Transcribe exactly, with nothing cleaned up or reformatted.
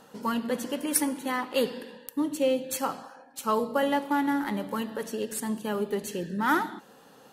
Point પછી કેટલી સંખ્યા? એક. શું છે? છ. છ ઉપર લખવાના અને પોઈન્ટ પછી એક સંખ્યા હોય તો છેદમાં